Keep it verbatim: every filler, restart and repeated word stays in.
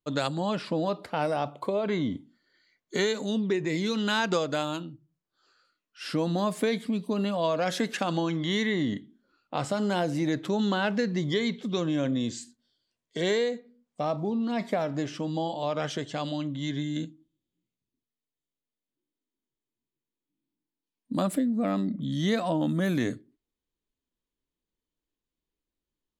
آدما شما طلبکاری، اون بدهی رو ندادن، شما فکر میکنی آرش کمانگیری، اصلا نظیر تو مرد دیگه ای تو دنیا نیست. اه قبول نکرده شما آرش کمانگیری؟ من فکر میکنم یه عامل